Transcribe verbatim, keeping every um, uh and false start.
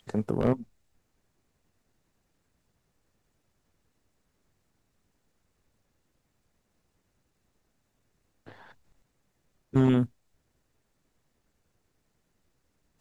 كان تمام. امم